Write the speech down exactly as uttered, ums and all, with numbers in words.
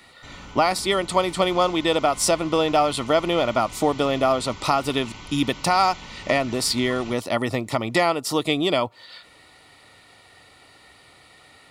Last year in twenty twenty-one, we did about seven billion dollars of revenue and about four billion dollars of positive EBITDA. And this year, with everything coming down, it's looking, you know,